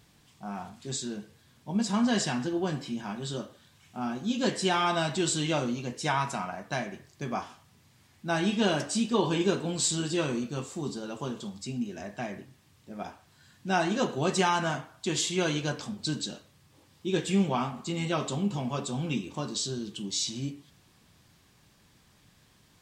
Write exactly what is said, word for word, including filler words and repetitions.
啊，就是我们常在想这个问题哈，就是啊，一个家呢，就是要有一个家长来带领，对吧？那一个机构和一个公司就要有一个负责的或者总经理来带领，对吧？那一个国家呢，就需要一个统治者，一个君王，今天叫总统或总理或者是主席。